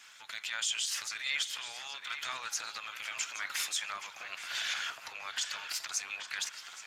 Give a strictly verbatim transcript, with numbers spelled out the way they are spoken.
O que é que achas de fazer isto ou outro e tal, etcétera. Também para vermos como é que funcionava com, com a questão de se trazer uma orquestra